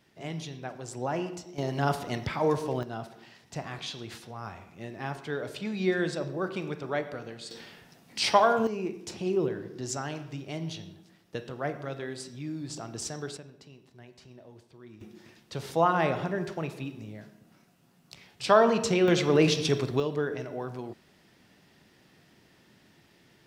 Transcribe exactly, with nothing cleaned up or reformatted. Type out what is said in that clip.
engine that was light enough and powerful enough to actually fly. And after a few years of working with the Wright brothers, Charlie Taylor designed the engine that the Wright brothers used on December seventeenth, nineteen oh three, to fly one hundred twenty feet in the air. Charlie Taylor's relationship with Wilbur and Orville